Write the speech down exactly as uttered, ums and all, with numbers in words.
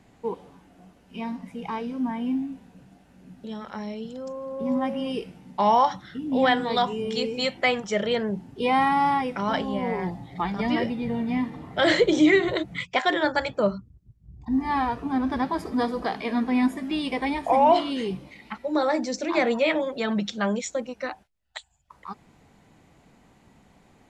Bu, yang si Ayu main. Yang Ayu. Yang lagi. Oh, When Love lagi... Give You Tangerine. Ya, itu. Oh iya. Panjang Tapi... lagi judulnya. Iya. Kakak udah nonton itu? Enggak, aku nggak nonton. Aku nggak suka eh, nonton yang sedih. Katanya sedih. Oh, aku malah justru nyarinya yang yang bikin nangis lagi, Kak.